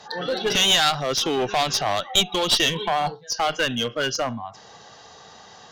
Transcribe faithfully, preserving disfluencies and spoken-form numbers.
天涯何处芳草，一朵鲜花插在牛粪上码头。